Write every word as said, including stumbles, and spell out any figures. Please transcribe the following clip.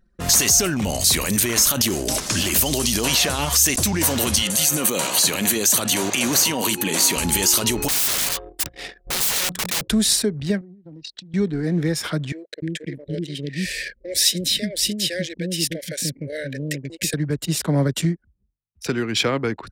C'est seulement sur N V S Radio. Les vendredis de Richard, c'est tous les vendredis dix-neuf heures sur N V S Radio et aussi en replay sur N V S Radio. Tous bienvenue dans les studios de N V S Radio, comme tous les vendredis. On s'y tient, on s'y tient. J'ai Baptiste en face de moi, la technique. Salut Baptiste, comment vas-tu ? Salut Richard, bah écoute,